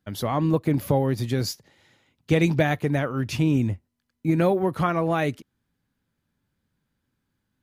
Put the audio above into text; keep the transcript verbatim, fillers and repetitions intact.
So I'm looking forward to just getting back in that routine. You know what we're kind of like?